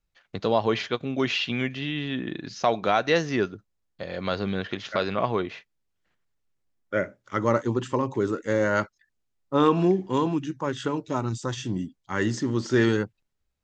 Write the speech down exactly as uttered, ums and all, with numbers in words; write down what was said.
Então o arroz fica com gostinho de salgado e azedo. É mais ou menos o que eles fazem no arroz. É. Agora, eu vou te falar uma coisa. É, amo, amo de paixão, cara, sashimi. Aí, se você